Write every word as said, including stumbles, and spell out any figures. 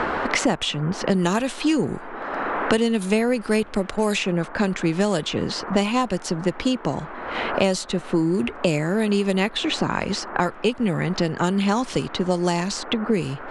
Exceptions, and not a few, but in a very great proportion of country villages, the habits of the people as to food, air, and even exercise are ignorant and unhealthy to the last degree.